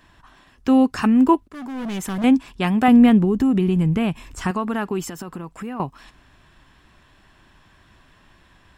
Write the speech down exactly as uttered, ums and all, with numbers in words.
또 감곡부근에서는 양방면 모두 밀리는데 작업을 하고 있어서 그렇고요.